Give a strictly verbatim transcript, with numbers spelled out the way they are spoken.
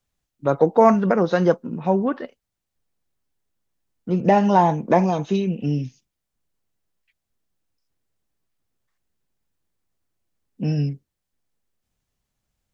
và có con bắt đầu gia nhập Hollywood ấy, nhưng đang làm đang làm phim. Ừ, ừ.